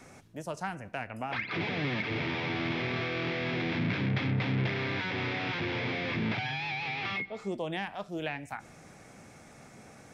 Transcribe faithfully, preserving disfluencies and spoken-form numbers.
distortion เสียงแตกกันบ้างก็คือตัวนี้ก็คือแรงสั่น